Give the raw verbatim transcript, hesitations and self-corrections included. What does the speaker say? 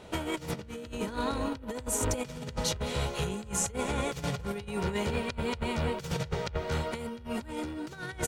Beyond the stage, he's everywhere. And when my